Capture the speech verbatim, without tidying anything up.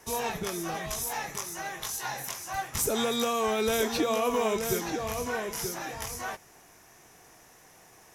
صلى الله عليك يا ابو عبد الله.